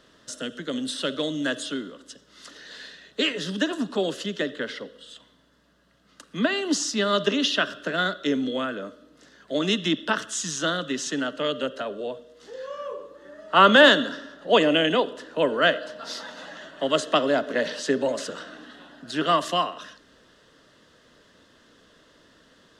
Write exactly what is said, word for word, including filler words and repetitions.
C'est un peu comme une seconde nature. T'sais. Et je voudrais vous confier quelque chose. Même si André Chartrand et moi, là, on est des partisans des sénateurs d'Ottawa. Amen! Oh, il y en a un autre. All right. On va se parler après. C'est bon, ça. Du renfort.